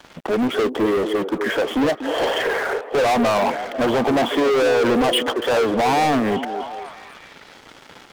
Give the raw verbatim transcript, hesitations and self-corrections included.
pour nous, ça a été, ça a été plus facile. Voilà, bah, ils ont commencé le match très sérieusement. Et